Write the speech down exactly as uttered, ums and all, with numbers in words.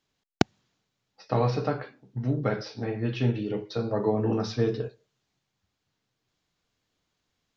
Stala se tak vůbec největším výrobcem vagónů na světě.